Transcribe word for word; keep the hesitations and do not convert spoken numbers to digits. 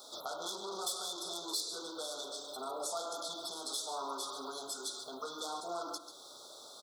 I believe we must maintain this good advantage, and I will fight to keep Kansas farmers and ranchers and bring down foreign